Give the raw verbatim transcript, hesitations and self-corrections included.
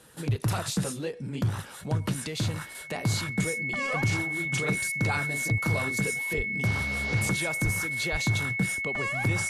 Me to touch to lip me, one condition, that she grip me, and jewelry, drapes, diamonds, and clothes that fit me. It's just a suggestion, but with this